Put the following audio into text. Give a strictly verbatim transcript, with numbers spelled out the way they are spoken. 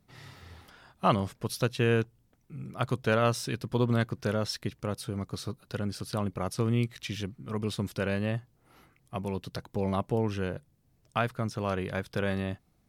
Áno, v podstate ako teraz, je to podobné ako teraz, keď pracujem ako so, terénny sociálny pracovník, čiže robil som v teréne a bolo to tak pol na pol, že aj v kancelárii, aj v teréne